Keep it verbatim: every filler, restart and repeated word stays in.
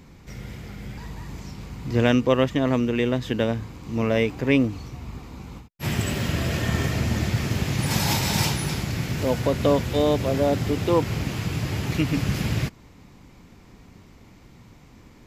Jalan porosnya alhamdulillah sudah mulai kering. Toko-toko pada tutup.